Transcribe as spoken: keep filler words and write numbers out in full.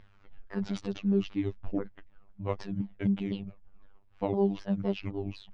Consisted mostly of pork, mutton, and game, fowls and vegetables.